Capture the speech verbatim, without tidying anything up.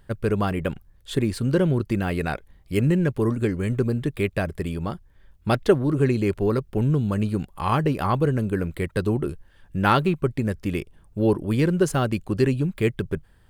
பெருமானிடம் ஸ்ரீ சுந்தரமூர்த்தி நாயனார் என்னென்ன பொருள்கள் வேண்டுமென்று கேட்டார் தெரியுமா? மற்ற ஊர்களிலே போலப் பொன்னும் மணியும் ஆடை ஆபரணங்களும் கேட்டதோடு நாகைப்பட்டினத்திலே ஓர் உயர்ந்த சாதிக் குதிரையும் கேட்டுப் பெற்